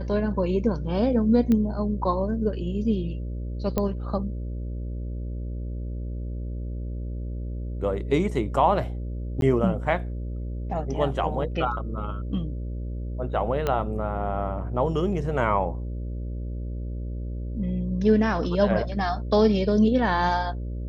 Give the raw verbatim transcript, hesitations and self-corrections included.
Tôi đang có ý tưởng thế, không biết ông có gợi ý gì cho tôi không? Gợi ý thì có này, nhiều là khác. Ờ, Nhưng quan trọng ấy okay. là, là ừ. quan trọng ấy là, là nấu nướng như thế nào. Ừ, như nào ý ông là như nào? Tôi thì tôi nghĩ là